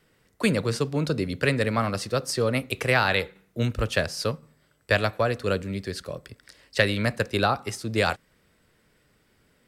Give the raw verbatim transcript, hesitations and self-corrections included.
Quindi a questo punto devi prendere in mano la situazione e creare un processo per la quale tu raggiungi i tuoi scopi. Cioè devi metterti là e studiare.